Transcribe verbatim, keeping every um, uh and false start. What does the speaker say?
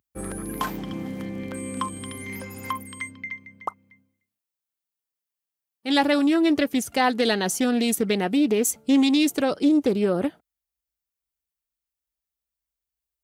En la reunión entre fiscal de la Nación Liz Benavides y ministro Interior,